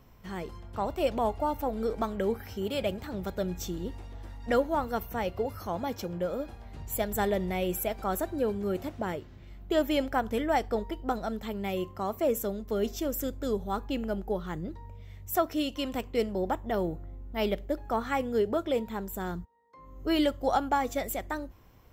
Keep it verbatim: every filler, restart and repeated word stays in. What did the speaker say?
Hai, có thể bỏ qua phòng ngự bằng đấu khí để đánh thẳng vào tâm trí. Đấu hoàng gặp phải cũng khó mà chống đỡ. Xem ra lần này sẽ có rất nhiều người thất bại. Tiêu Viêm cảm thấy loại công kích bằng âm thanh này có vẻ giống với chiêu sư tử hóa kim ngâm của hắn. Sau khi Kim Thạch tuyên bố bắt đầu, ngay lập tức có hai người bước lên tham gia. Uy lực của âm ba trận sẽ tăng